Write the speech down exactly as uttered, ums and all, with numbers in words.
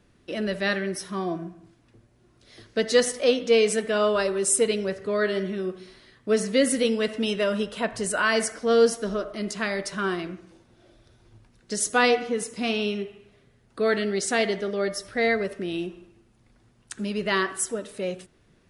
in the veterans' home. But just eight days ago, I was sitting with Gordon, who was visiting with me, though he kept his eyes closed the entire time. Despite his pain, Gordon recited the Lord's Prayer with me. Maybe that's what faith